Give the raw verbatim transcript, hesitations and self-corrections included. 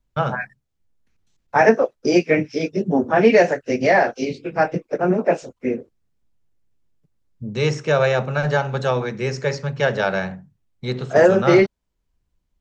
हाँ। अरे तो एक घंटे एक दिन भूखा नहीं रह सकते क्या? देश की खातिर खत्म नहीं कर सकते? देश क्या भाई, अपना जान बचाओगे, देश का इसमें क्या जा रहा है? ये तो अरे सोचो तो ना। देश